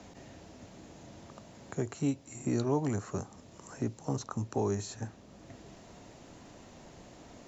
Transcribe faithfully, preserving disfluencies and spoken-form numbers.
какие иероглифы на японском поясе